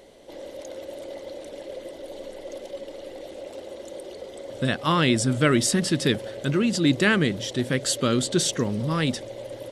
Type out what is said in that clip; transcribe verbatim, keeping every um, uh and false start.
Their eyes are very sensitive and are easily damaged if exposed to strong light.